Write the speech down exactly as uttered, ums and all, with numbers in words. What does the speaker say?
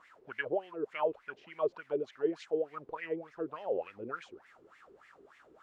The joiner felt that she must have been as graceful in playing with her doll in the nursery.